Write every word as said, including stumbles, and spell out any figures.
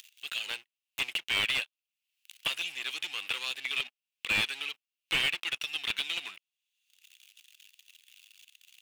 കാണാൻ എനിക്ക് പേടിയാ. അതിൽ നിരവധി മന്ത്രവാദിനികളും പ്രേതങ്ങളും പേടിപ്പെടുത്തുന്ന മൃഗങ്ങളുമുണ്ട്.